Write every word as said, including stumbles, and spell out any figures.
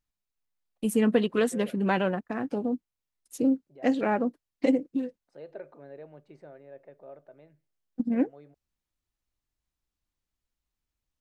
Hicieron películas y le filmaron acá todo. Sí, Ya. es raro. O sea, yo te recomendaría muchísimo venir acá a Ecuador también. Es Ujú. muy, muy